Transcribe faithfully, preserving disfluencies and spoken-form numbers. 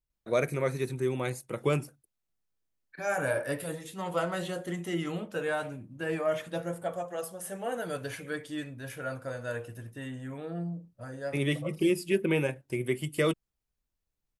Agora que não vai ser dia trinta e um mais, pra quando? Cara, é que a gente não vai mais dia trinta e um, tá ligado? Daí eu acho que dá pra ficar pra próxima semana, meu. Deixa eu ver aqui, deixa eu olhar no calendário aqui, trinta e um, aí a Tem que ver o que que tem próxima. esse dia também, né? Tem que ver o que que é o